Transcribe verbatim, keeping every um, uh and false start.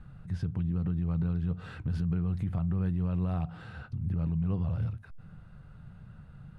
se podívat do divadel, že my jsme byli velký fandové divadla a divadlo milovala Jarka.